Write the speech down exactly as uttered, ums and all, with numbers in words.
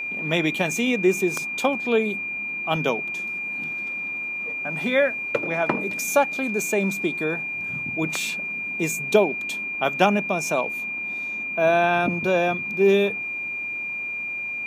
Maybe you can see this is totally undoped. And here we have exactly the same speaker, which is doped. I've done it myself. And um, the